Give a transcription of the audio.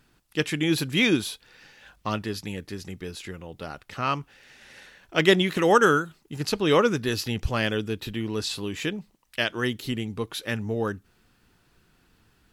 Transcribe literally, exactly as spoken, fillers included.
Get your news and views on Disney at Disney Biz Journal dot com. Again, you can order, you can simply order the Disney Planner, the to-do list solution, at Ray Keating Books and More